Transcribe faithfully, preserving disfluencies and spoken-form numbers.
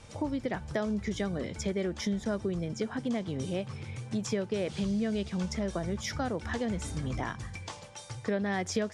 코비드 락다운 규정을 제대로 준수하고 있는지 확인하기 위해 이 지역에 백 명의 경찰관을 추가로 파견했습니다. 그러나 지역